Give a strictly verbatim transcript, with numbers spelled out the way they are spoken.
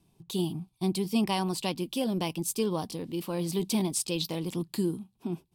king, and to think I almost tried to kill him back in Stillwater before his lieutenants staged their little coup.